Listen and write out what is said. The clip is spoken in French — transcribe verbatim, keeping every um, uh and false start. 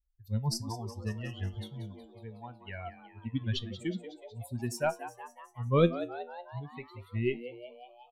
Vraiment, c'est marrant, je vous admire, j'ai l'impression que je me retrouvais moi il y a, au début de ma chaîne YouTube. On faisait ça en mode, je me fais kiffer,